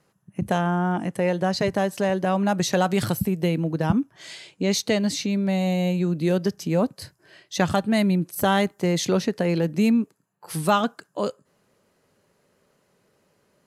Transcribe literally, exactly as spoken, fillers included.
את, ה, את הילדה שהייתה אצלה ילדה אומנה בשלב יחסית די מוקדם. יש שתי נשים יהודיות דתיות, שאחת מהן ימצא את שלושת הילדים כבר